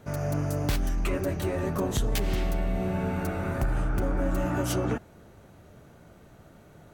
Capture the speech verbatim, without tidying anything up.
que me quiere consumir. No me dejes solo.